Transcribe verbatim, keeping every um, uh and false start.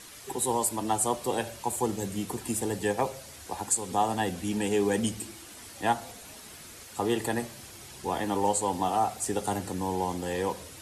kusoo hoos marnaa sababtoo ah qof walba hadii korkiisa la jeexo waxa ka soo daadanay biimahe waa dhiig ya qabiilkani waa in loo soo maraa sida qaranka noo looneeyo